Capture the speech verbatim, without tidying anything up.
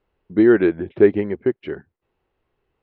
Bearded taking a picture.